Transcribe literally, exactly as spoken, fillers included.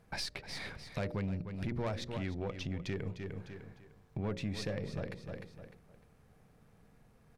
ask, like when, when people ask you, what do you do? What do you say? Like, like,